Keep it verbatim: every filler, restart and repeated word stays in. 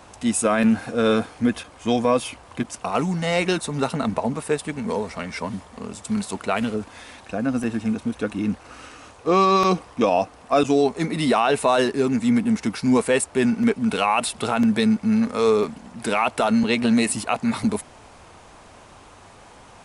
Design äh, mit sowas. Gibt es Alunägel zum Sachen am Baum befestigen? Ja, wahrscheinlich schon. Also zumindest so kleinere, kleinere Sächelchen, das müsste ja gehen. Äh, ja, also im Idealfall irgendwie mit einem Stück Schnur festbinden, mit einem Draht dran binden, äh, Draht dann regelmäßig abmachen, bevor